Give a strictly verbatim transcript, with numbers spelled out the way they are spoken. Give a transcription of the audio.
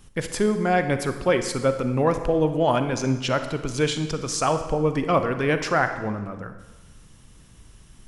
If two magnets are placed so that the north pole of one is in juxtaposition to the south pole of the other, they attract one another.